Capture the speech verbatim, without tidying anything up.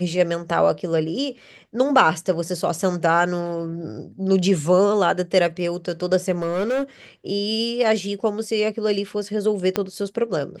energia mental aquilo ali, não basta você só sentar no no divã lá da terapeuta toda semana e agir como se aquilo ali fosse resolver todos os seus problemas.